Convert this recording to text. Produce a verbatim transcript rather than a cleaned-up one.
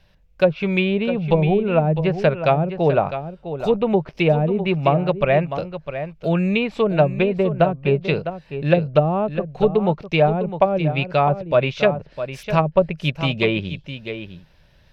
कश्मीरी बहुल राज्य सरकार कोला खुद मुख्तियारी दी मंग परैंत उन्नीस सौ नब्बे दे दहाके च लद्दाख खुद मुख्तियार प्हाड़ी विकास परिषद स्थापत कीती गई ही।